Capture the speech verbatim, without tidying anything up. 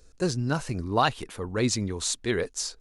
There's nothing like it for raising your spirits.